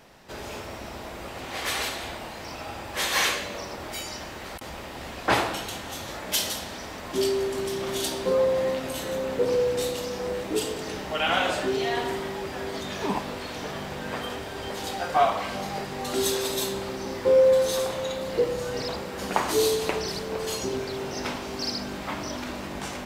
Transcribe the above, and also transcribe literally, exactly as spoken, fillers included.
Buenas. Epa.